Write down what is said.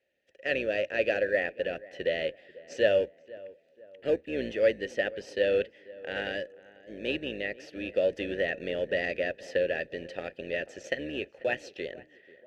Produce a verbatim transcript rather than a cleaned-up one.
Anyway, I gotta wrap it up today. So, hope you enjoyed this episode. Uh, maybe next week I'll do that mailbag episode I've been talking about. So send me a question.